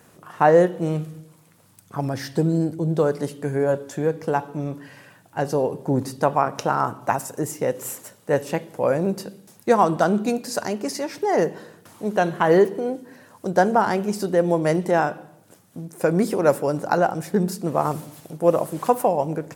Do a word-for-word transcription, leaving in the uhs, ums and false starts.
halten. Haben wir Stimmen undeutlich gehört, Türklappen. Also gut, da war klar, das ist jetzt der Checkpoint. Ja, und dann ging es eigentlich sehr schnell. Und dann halten. Und dann war eigentlich so der Moment, der für mich oder für uns alle am schlimmsten war, wurde auf den Kofferraum geklappt.